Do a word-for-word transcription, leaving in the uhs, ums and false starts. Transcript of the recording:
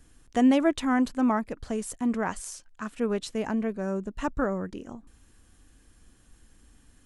Then they return to the marketplace and dress, after which they undergo the pepper ordeal.